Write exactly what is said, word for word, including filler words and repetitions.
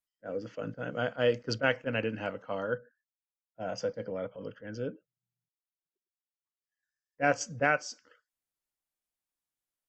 That was a fun time. I because back then I didn't have a car, uh, so I took a lot of public transit. That's that's